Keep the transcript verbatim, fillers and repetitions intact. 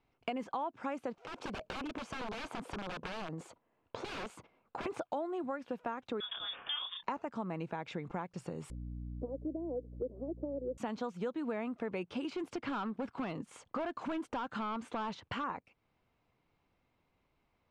and is all priced at fifty to eighty percent less than similar brands. Plus, Quince only works with factories with ethical manufacturing practices. Essentials you'll be wearing for vacations to come with Quince. Go to quince dot com slash pack.